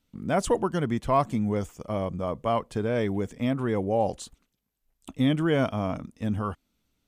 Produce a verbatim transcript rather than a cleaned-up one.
That's what we're going to be talking with uh, about today with Andrea Waltz. Andrea, uh, in her